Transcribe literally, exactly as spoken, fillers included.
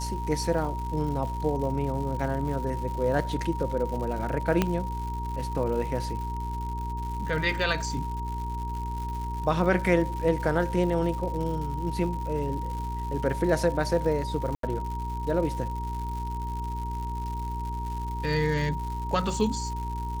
Sí, que ese era un apodo mío, un canal mío desde que era chiquito, pero como le agarré cariño, esto lo dejé así. Gabriel Galaxy. Vas a ver que el, el canal tiene un, un, un el, el perfil va a ser de Super Mario. ¿Ya lo viste? Eh, ¿Cuántos subs?